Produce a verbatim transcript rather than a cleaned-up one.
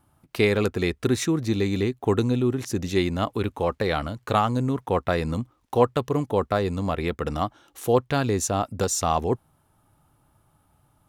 കേരളത്തിലെ തൃശ്ശൂർ ജില്ലയിലെ കൊടുങ്ങല്ലൂരിൽ സ്ഥിതിചെയ്യുന്ന ഒരു കോട്ടയാണ് ക്രാങ്ങന്നൂർ കോട്ട എന്നും കോട്ടപ്പുറം കോട്ട എന്നും അറിയപ്പെടുന്ന ഫോർട്ടാലേസാ ദ സാവോഡ്.